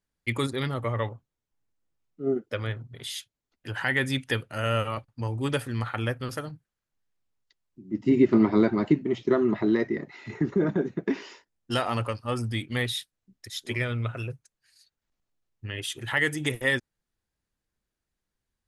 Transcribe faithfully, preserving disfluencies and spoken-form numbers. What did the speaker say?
في جزء منها كهرباء. مم. تمام ماشي. الحاجة دي بتبقى موجودة في المحلات مثلا؟ بتيجي في المحلات، ما اكيد بنشتريها من المحلات يعني. لا أنا كان قصدي ماشي تشتريها من المحلات. ماشي. الحاجة دي جهاز؟